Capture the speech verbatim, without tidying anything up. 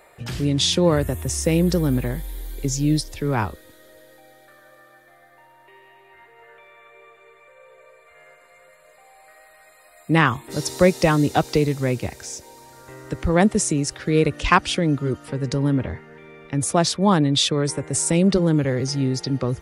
We ensure that the same delimiter is used throughout. Now, let's break down the updated regex. The parentheses create a capturing group for the delimiter, and slash one ensures that the same delimiter is used in both